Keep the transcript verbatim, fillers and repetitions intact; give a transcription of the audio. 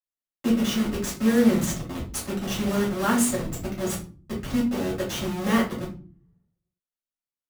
because she experienced abuse, because she learned lessons, because the people that she met